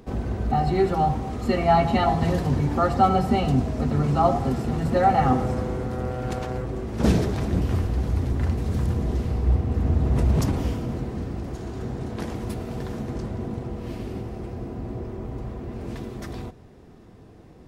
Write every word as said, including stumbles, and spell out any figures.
As usual, City Eye Channel News will be first on the scene with the results as soon as they're announced.